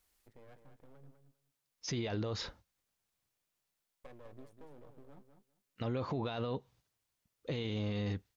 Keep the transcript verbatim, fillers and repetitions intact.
Sí, al dos. No lo he jugado, eh,